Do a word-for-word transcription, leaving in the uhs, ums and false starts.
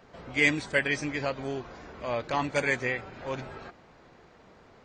games federation के साथ वो आ, काम कर रहे थे और